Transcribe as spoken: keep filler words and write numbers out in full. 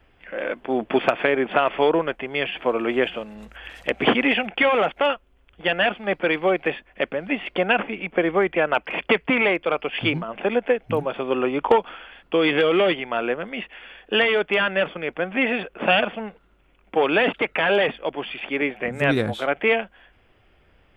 που, που θα, φέρει, θα αφορούν τη μείωση της φορολογίας των επιχειρήσεων και όλα αυτά για να έρθουν οι περιβόητες επενδύσεις και να έρθει η περιβόητη ανάπτυξη. Και τι λέει τώρα το σχήμα, αν θέλετε, το μεθοδολογικό, το ιδεολόγημα λέμε εμείς, λέει ότι αν έρθουν οι επενδύσεις θα έρθουν πολλές και καλές, όπως ισχυρίζεται η Νέα Δημοκρατία,